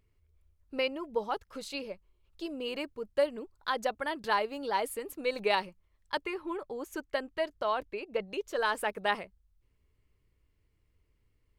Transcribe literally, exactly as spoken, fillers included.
ਮੈਨੂੰ ਬਹੁਤ ਖੁਸ਼ੀ ਹੈ ਕੀ ਮੇਰੇ ਪੁੱਤਰ ਨੂੰ ਅੱਜ ਆਪਣਾ ਡਰਾਈਵਿੰਗ ਲਾਇਸੈਂਸ ਮਿਲ ਗਿਆ ਹੈ ਅਤੇ ਹੁਣ ਉਹ ਸੁਤੰਤਰ ਤੌਰ 'ਤੇ ਗੱਡੀ ਚੱਲਾ ਸਕਦਾ ਹੈ।